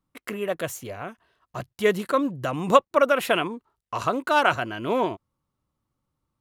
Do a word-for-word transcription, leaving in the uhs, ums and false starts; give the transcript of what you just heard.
क्रीडकस्य अत्यधिकं दम्भप्रदर्शनम् अहङ्कारः ननु?